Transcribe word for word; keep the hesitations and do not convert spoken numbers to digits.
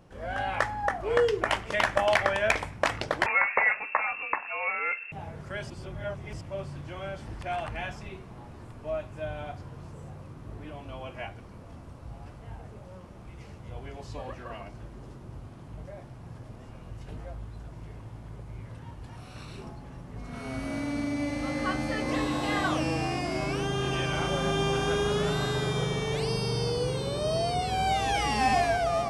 Yeah. King Ballboy. Chris is supposed to join us from Tallahassee, but uh, we don't know what happened. So we will soldier on. Okay. Here we go.